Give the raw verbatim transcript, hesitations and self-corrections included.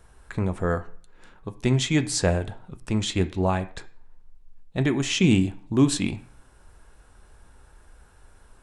thinking of her, of things she had said, of things she had liked. And it was she, Lucy.